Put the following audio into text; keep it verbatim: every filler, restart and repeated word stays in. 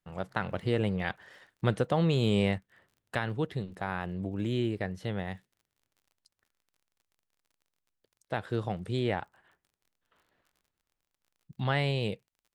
แบบต่างประเทศอะไรเงี้ยมันจะต้องมีการพูดถึงการบูลลี่กันใช่ไหมแต่คือของพี่อ่ะไม่